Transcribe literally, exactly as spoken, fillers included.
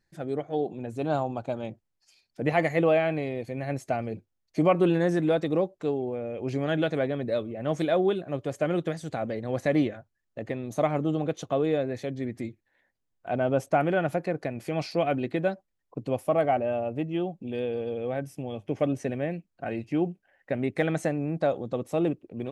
فبيروحوا منزلينها هم كمان، فدي حاجه حلوه يعني في ان احنا نستعملها. في برضو اللي نازل دلوقتي جروك وجيميناي دلوقتي بقى جامد قوي. يعني هو في الاول انا كنت بستعمله كنت بحسه تعبان، هو سريع لكن بصراحه ردوده ما كانتش قويه زي شات جي بي تي. انا بستعمله، انا فاكر كان في مشروع قبل كده كنت بتفرج على فيديو لواحد اسمه دكتور فاضل سليمان على اليوتيوب، كان بيتكلم مثلا ان انت وانت بتصلي بنقول